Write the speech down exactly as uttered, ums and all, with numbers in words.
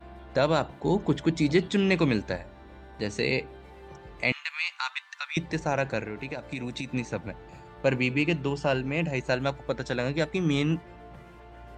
तब आपको कुछ-कुछ चीज़ें चुनने को मिलता है। जैसे एंड में आप इत अभी इत्ते सारा कर रहे हो, ठीक है? आपकी रुचि इतनी सब है। पर बीबीए के दो साल में, ढाई साल में आपको पता चलेगा कि आपकी मेन